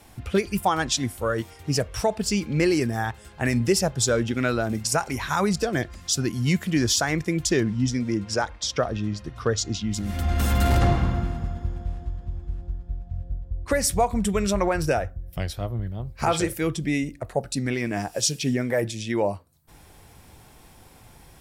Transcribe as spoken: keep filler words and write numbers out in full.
completely financially free. He's a property millionaire. And in this episode, you're going to learn exactly how he's done it so that you can do the same thing too, using the exact strategies that Chris is using. Chris, welcome to Winners on a Wednesday. Thanks for having me, man. How does it feel to be a property millionaire at such a young age as you are?